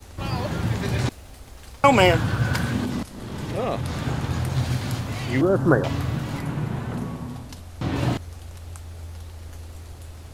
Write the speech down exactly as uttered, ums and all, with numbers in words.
Oh man. Oh. U S mail.